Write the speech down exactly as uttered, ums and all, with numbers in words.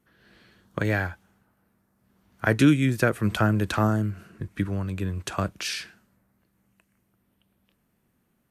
But yeah, I do use that from time to time if people want to get in touch.